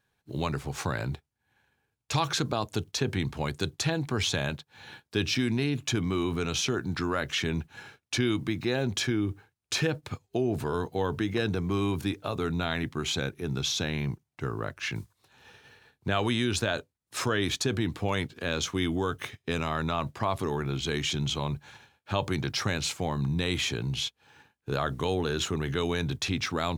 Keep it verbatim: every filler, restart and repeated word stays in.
a wonderful friend, talks about the tipping point, the ten percent that you need to move in a certain direction to begin to tip over or begin to move the other ninety percent in the same direction. Now, we use that phrase tipping point as we work in our nonprofit organizations on helping to transform nations. Our goal is when we go in to teach roundtables